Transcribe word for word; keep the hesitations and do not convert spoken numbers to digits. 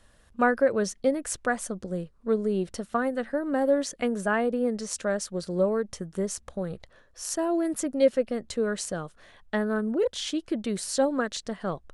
Margaret was inexpressibly relieved to find that her mother's anxiety and distress was lowered to this point, so insignificant to herself, and on which she could do so much to help.